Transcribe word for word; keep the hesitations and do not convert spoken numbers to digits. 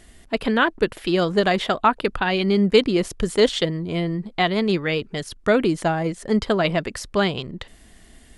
I cannot but feel that I shall occupy an invidious position in, at any rate, Miss Brodie's eyes, until I have explained.